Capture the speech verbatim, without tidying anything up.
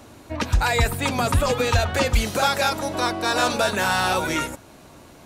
Ayasimba sobela baby mpaka kukakalamba nawe.